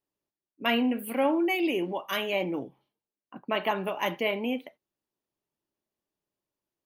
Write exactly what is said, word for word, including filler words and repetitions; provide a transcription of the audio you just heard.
Mae'n frown ei liw a'i enw, ac mae ganddo adenydd